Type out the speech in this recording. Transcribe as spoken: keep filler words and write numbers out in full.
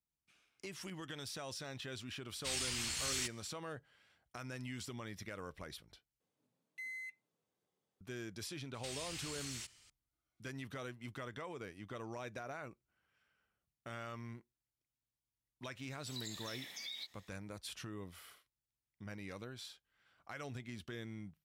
if we were going to sell Sanchez, we should have sold him early in the summer and then used the money to get a replacement. The decision to hold on to him, then you've got to you've got to go with it. You've got to ride that out. Um, like he hasn't been great, but then that's true of many others. I don't think he's been